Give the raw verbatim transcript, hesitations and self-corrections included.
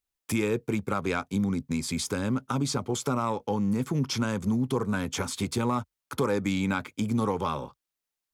Tie pripravia imunitný systém, aby sa postaral o nefunkčné vnútorné časti tela, ktoré by inak ignoroval.